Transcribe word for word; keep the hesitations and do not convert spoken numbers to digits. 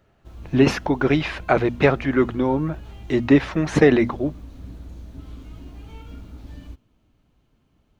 L'escogriffe avait perdu le gnome et défonçait les groupes